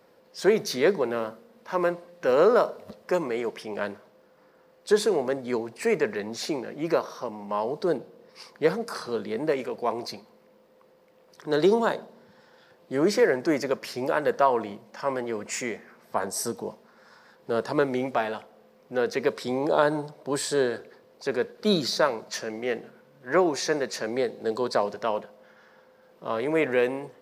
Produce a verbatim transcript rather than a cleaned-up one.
所以结果呢，他们得了更没有平安。这是我们有罪的人性呢，一个很矛盾也很可怜的一个光景。那另外有一些人对这个平安的道理，他们有去反思过，那他们明白了，那这个平安不是这个地上层面肉身的层面能够找得到的啊、呃，因为人